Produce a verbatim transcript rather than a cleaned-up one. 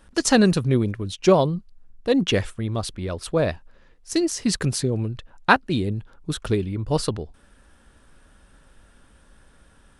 The tenant of New Inn was John, then Geoffrey must be elsewhere, since his concealment at the inn was clearly impossible.